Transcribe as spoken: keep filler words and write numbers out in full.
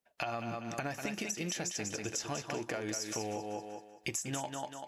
Um, and I think it's interesting that the title goes for, it's not